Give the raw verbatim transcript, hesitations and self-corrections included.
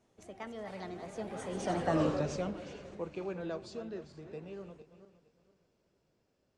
Ese cambio de reglamentación que se hizo en esta administración, porque bueno, la opción de, de tener o no tener